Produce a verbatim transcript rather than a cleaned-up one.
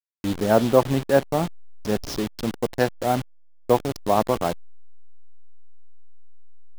Die werden doch nicht etwa, setzte ich zum Protest an, doch es war bereits.